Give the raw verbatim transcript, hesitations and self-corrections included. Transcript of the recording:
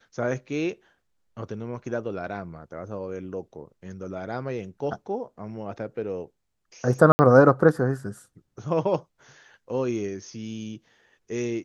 ¿Sabes qué? Nos tenemos que ir a Dolarama, te vas a volver loco. En Dolarama y en Costco vamos a estar, pero... Ahí están los verdaderos precios, dices. Oh, oye, sí. eh,